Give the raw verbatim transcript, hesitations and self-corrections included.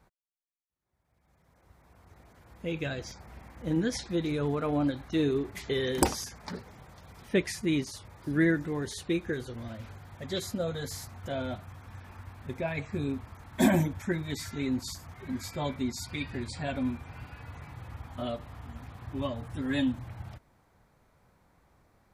Hey guys, in this video what I want to do is fix these rear door speakers of mine. I just noticed uh, the guy who previously ins installed these speakers had them, uh, well, they're in